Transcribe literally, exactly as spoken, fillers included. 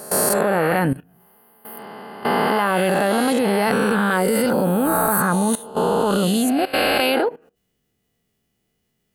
La verdad, la mayoría de madres del común pasamos por lo mismo, pero